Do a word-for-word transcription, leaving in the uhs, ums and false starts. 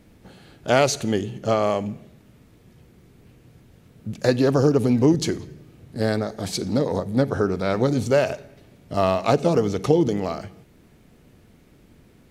asked me, um, had you ever heard of Ubuntu? And I said, no, I've never heard of that. What is that? Uh, I thought it was a clothing line.